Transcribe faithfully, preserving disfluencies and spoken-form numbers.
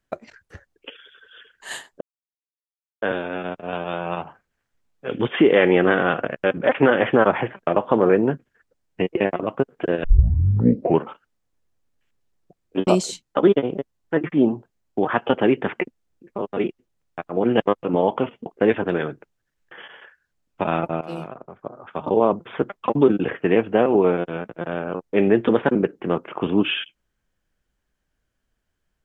آه بصي، يعني انا احنا احنا بحس العلاقه ما بيننا هي علاقه كوره. لا، ماشي. طبيعي مختلفين، وحتى طريقه تفكير أو طريقه تعاملنا مع المواقف مختلفه تماما. ف... اوكي. ف... فهو بس تقبل الاختلاف ده، وان انتوا مثلا بت... ما بتركزوش